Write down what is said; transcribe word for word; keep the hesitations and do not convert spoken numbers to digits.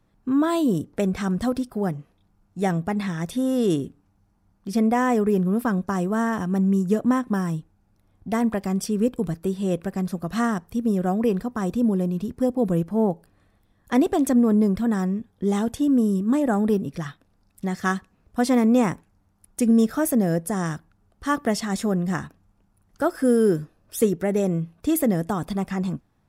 ไม่เป็นธรรมเท่าที่ควรอย่างปัญหาที่ดิฉันได้เรียนคุณผู้ฟังไปว่ามันมีเยอะมากมายด้านประกันชีวิตอุบัติเหตุประกันสุขภาพที่มีร้องเรียนเข้าไปที่มูลนิธิเพื่อผู้บริโภคอันนี้เป็นจำนวนหนึ่งเท่านั้นแล้วที่มีไม่ร้องเรียนอีกล่ะนะคะเพราะฉะนั้นเนี่ยจึงมีข้อเสนอจากภาคประชาชนค่ะก็คือสี่ประเด็นที่เสนอต่อธนาคารแห่ง